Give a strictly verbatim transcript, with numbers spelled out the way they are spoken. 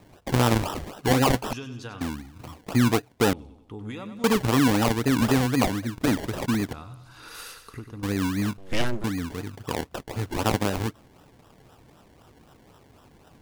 영화 부전장, 광복동, 또 위안부를 다룬 영화들이 이 제목에 나온 게 있고 있습니다. 그럴 때마다 이 위안부 님들이 뭐가 없다고 해 뭐라고 해야